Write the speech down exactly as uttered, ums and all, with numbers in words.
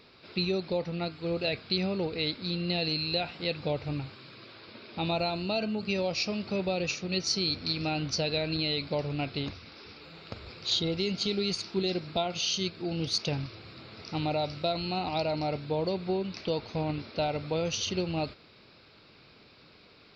প্রিয় ঘটনাগুলোর একটি হলো এই ইন্না লিল্লাহ এর ঘটনা। আমার আম্মার মুখে অসংখ্যবার শুনেছি ঈমান জাগা নিয়ে এই ঘটনাটি। সেদিন ছিল স্কুলের বার্ষিক অনুষ্ঠান। আমার আব্বা আম্মা আর আমার বড় বোন, তখন তার বয়স ছিল মাত্র